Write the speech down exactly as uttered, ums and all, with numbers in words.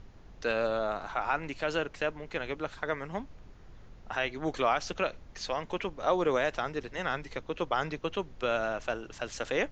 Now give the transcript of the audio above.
آه، عندي كذا كتاب ممكن اجيب لك حاجه منهم هيجيبوك لو عايز تقرا سواء كتب او روايات. عندي الاثنين، عندي ككتب عندي كتب آه، فل- فلسفيه